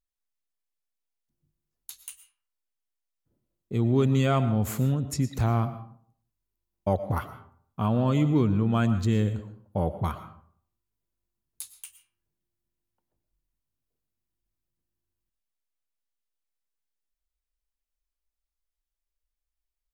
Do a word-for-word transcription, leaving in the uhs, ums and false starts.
Èwo ni a mọ̀ fún títa ọ̀pà? Àwọn Ìgbò ló máa ń jẹ ọ̀pà.